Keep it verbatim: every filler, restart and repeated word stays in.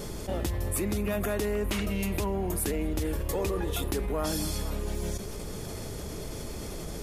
Ziningangale vidi vonsene, olo ni chite bwani.